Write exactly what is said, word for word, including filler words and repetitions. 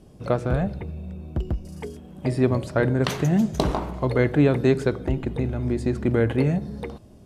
हल्का सा है, इसे जब हम साइड में रखते हैं और बैटरी आप देख सकते हैं कितनी लंबी सी इसकी बैटरी है।